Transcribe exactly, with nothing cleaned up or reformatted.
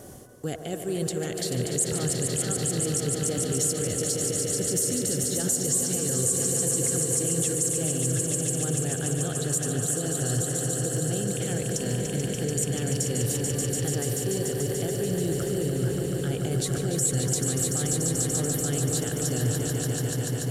where every interaction is part of a calculated, deadly script. The pursuit of justice tales has become a dangerous game, one where I'm not just an observer, but the main character in the killer's narrative, and I fear that with every new clue, I edge closer to my final, horrifying chapter.